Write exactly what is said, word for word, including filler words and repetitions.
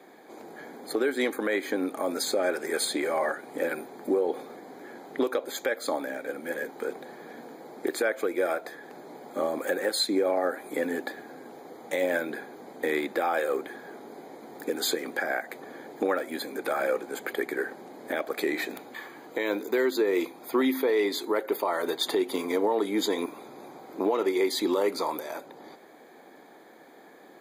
So there's the information on the side of the S C R, and we'll look up the specs on that in a minute, but it's actually got um, an S C R in it and a diode in the same pack. And we're not using the diode in this particular application. And there's a three-phase rectifier that's taking, and we're only using one of the A C legs on that.